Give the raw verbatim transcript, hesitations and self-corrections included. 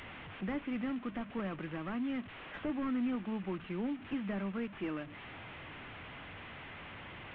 Дать ребенку такое образование, чтобы он имел глубокий ум и здоровое тело.